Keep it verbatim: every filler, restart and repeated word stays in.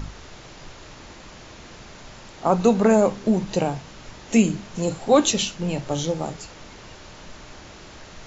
А доброе утро ты не хочешь мне пожелать?